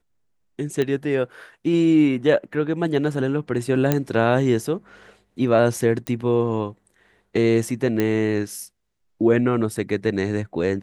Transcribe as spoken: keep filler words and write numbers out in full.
En serio, te digo. Y ya creo que mañana salen los precios de las entradas y eso. Y va a ser tipo, eh, si tenés, bueno, no sé qué tenés descuento.